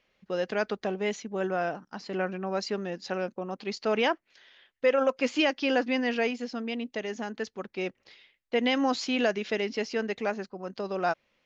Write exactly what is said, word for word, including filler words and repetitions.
tipo de trato, tal vez si vuelva a hacer la renovación me salga con otra historia. Pero lo que sí, aquí las bienes raíces son bien interesantes porque tenemos sí la diferenciación de clases como en todo lado.